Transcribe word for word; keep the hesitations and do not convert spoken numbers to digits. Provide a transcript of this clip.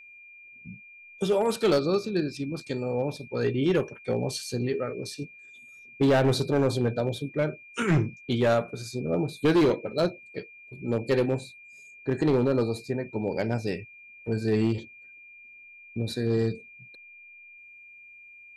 Pues vamos con los dos y les decimos que no vamos a poder ir o porque vamos a salir o algo así. Y ya nosotros nos inventamos un plan y ya pues así nos vamos. Yo digo, ¿verdad? Que no queremos, creo que ninguno de los dos tiene como ganas de, pues de ir. No sé.